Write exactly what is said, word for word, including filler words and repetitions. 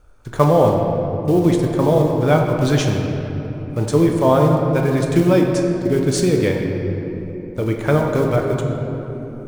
To come on, always to come on without opposition, until we find that it is too late to go to sea again, that we cannot go back at all.